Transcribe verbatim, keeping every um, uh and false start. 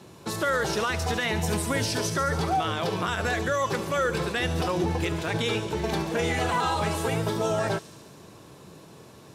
Stir, she likes to dance and swish her skirt. My, oh my, that girl can flirt at the dance in old Kentucky. Play your holly sweet floor.